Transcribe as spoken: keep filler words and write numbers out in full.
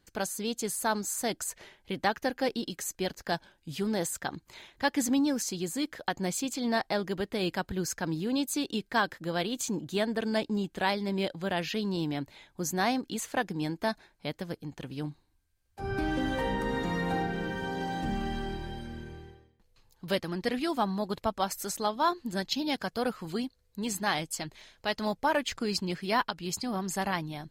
в просвете сам секс, редакторка и экспертка ЮНЕСКО. Как изменился язык относительно ЛГБТИК плюс комьюнити и как говорить гендерно-нейтральными выражениями, узнаем из фрагмента этого интервью. В этом интервью вам могут попасться слова, значения которых вы не знаете, поэтому парочку из них я объясню вам заранее.